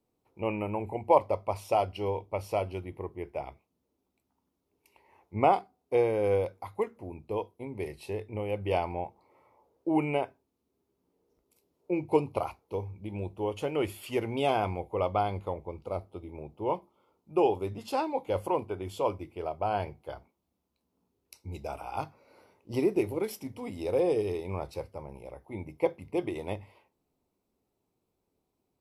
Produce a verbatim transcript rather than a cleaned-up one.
non, non comporta passaggio, passaggio di proprietà. Ma eh, a quel punto invece noi abbiamo un, un contratto di mutuo, cioè noi firmiamo con la banca un contratto di mutuo dove diciamo che a fronte dei soldi che la banca mi darà, glieli devo restituire in una certa maniera. Quindi capite bene,